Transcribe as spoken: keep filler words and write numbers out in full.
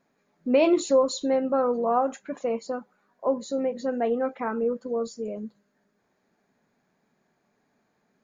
Main Source member Large Professor also makes a minor cameo towards the end.